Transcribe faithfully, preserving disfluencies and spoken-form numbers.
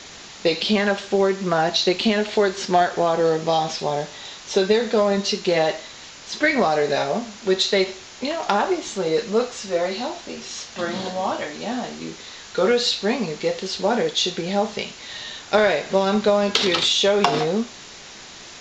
They can't afford much. They can't afford Smart Water or Boss Water. So they're going to get spring water, though, which they, you know, obviously it looks very healthy. Spring water, yeah. You go to a spring, you get this water. It should be healthy. All right, well, I'm going to show you